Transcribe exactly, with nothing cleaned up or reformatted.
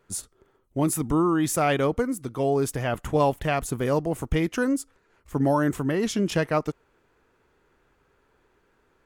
Once the brewery side opens, the goal is to have twelve taps available for patrons. For more information, check out the